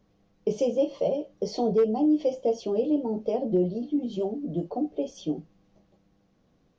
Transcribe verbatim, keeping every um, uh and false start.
Ces effets sont des manifestations élémentaires de l'illusion de complétion.